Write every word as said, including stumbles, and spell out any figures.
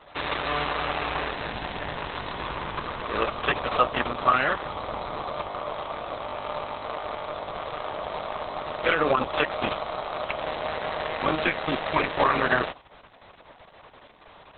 Okay, let's take this up even higher. Get her to one sixty. one sixty is twenty-four hundred hertz.